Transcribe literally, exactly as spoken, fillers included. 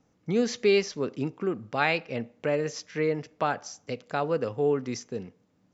new space will include bike and pedestrian paths that cover the whole distance